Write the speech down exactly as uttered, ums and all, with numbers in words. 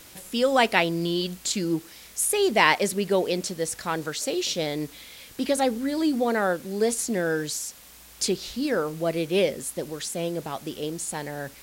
feel like I need to say that as we go into this conversation, because I really want our listeners to hear what it is that we're saying about the AIM Center